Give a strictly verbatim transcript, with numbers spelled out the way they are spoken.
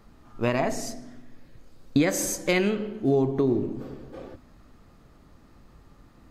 whereas S N O two